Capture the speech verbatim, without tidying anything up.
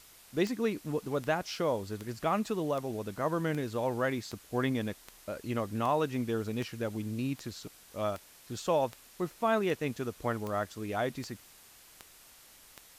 basically what, what that shows is it's gotten to the level where the government is already supporting and uh, you know acknowledging there's an issue that we need to uh, to solve. We're finally, I think, to the point where actually I T security